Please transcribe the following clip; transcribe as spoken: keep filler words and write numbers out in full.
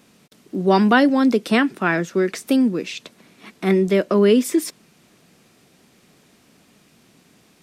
One by one the campfires were extinguished, and the oasis